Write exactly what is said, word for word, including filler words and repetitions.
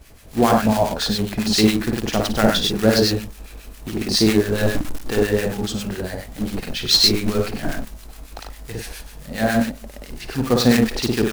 white marks, and you can see, because of the transparency of the resin, you can see that the, the labels under there, and you can actually see working out. If, uh, if you come across any particular